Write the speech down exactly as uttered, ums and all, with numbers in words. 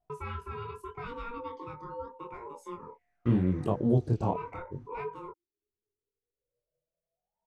記載される世界であるべきだと思ってたんですよ。うんうん、あ、思ってた。なんか、なんていうの